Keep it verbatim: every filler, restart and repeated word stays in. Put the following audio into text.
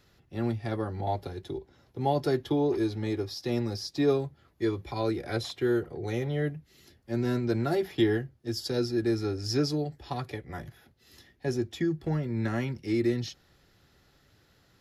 And we have our multi-tool. The multi-tool is made of stainless steel. We have a polyester lanyard. And then the knife here, it says it is a Zizzle pocket knife. It has a two point nine eight inch